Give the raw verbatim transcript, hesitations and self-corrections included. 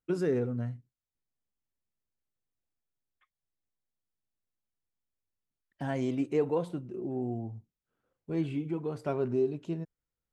Cruzeiro, né? Ah, ele, eu gosto do, o, o Egídio, eu gostava dele, que ele